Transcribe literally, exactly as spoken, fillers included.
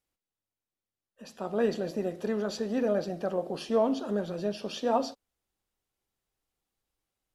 Estableix les directrius a seguir en les interlocucions amb els agents socials